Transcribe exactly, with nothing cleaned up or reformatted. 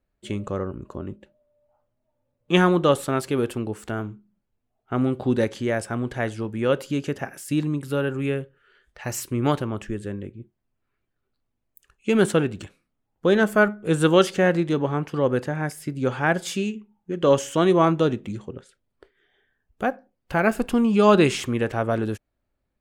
که این کارا رو میکنید. این همون داستان است که بهتون گفتم، همون کودکی است، همون تجربیاتیه که تأثیر میگذاره روی تصمیمات ما توی زندگی. یه مثال دیگه، با این نفر ازدواج کردید یا با هم تو رابطه هستید یا هر چی، یه داستانی با هم دارید دیگه، خلاص بعد طرفتون یادش میره تولدش،